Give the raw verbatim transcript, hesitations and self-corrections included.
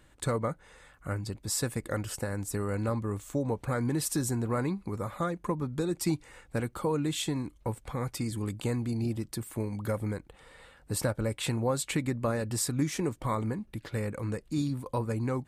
October. R N Z Pacific understands there are a number of former prime ministers in the running, with a high probability that a coalition of parties will again be needed to form government. The snap election was triggered by a dissolution of parliament declared on the eve of a no